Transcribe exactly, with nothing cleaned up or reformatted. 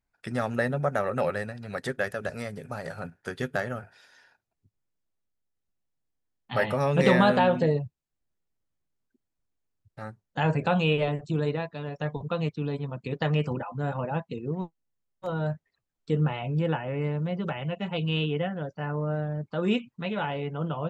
Cái nhóm đấy nó bắt đầu nó nổi lên đấy, nhưng mà trước đấy tao đã nghe những bài ở từ trước đấy rồi. Mày À, có nói chung á, nghe? tao thì À, tao thì có nghe Chile đó, tao cũng có nghe Chile, nhưng mà kiểu tao nghe thụ động thôi. Hồi đó kiểu ờ, trên mạng với lại mấy đứa bạn nó cứ hay nghe vậy đó, rồi tao ờ, tao biết mấy cái bài nổi nổi